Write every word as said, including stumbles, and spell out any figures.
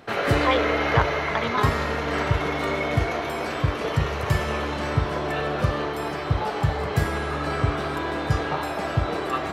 はいがあります。